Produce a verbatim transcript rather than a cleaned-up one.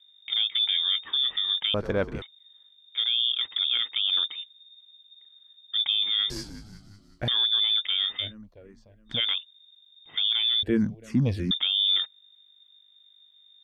La terapia. Sí, necesito.